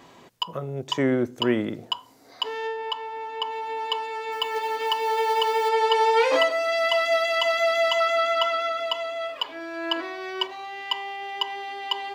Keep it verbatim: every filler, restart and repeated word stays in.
One, two, three.